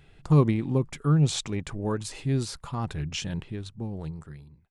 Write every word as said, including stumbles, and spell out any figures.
Toby looked earnestly towards his cottage and his bowling green.